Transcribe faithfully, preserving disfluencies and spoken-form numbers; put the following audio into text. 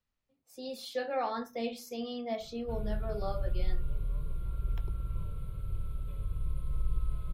sees Sugar on stage singing that she will never love again.